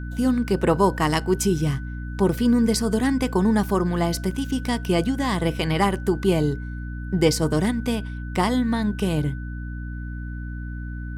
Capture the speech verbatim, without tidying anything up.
que provoca la cuchilla. Por fin un desodorante con una fórmula específica que ayuda a regenerar tu piel. Desodorante Calm and Care.